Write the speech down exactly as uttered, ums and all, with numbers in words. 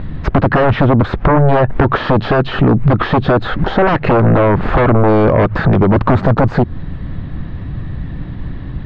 spotykają się, żeby wspólnie pokrzyczeć lub wykrzyczeć wszelakie no, formy od, nie wiem, od konstatacji